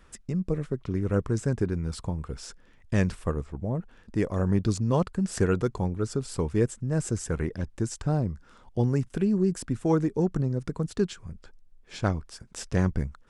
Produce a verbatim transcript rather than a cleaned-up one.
imperfectly represented in this Congress, and furthermore, the Army does not consider the Congress of Soviets necessary at this time, only three weeks before the opening of the Constituent. Shouts and stamping,